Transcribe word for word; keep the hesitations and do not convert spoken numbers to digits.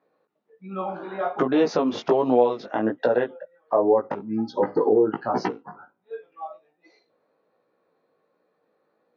Today, some stone walls and a turret are what remains of the old castle.